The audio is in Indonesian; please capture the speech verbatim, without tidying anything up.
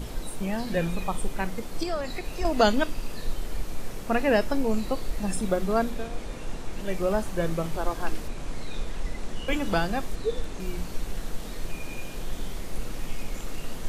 ya, dan pasukan kecil yang kecil banget mereka datang untuk ngasih bantuan ke Legolas dan bangsa Rohan. Gue inget banget di